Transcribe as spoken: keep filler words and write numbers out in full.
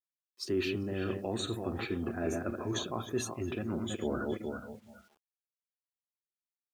Station there also functioned as the post office and general store.